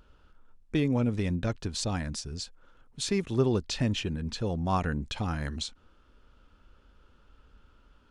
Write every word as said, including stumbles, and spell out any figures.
Being one of the inductive sciences, received little attention until modern times.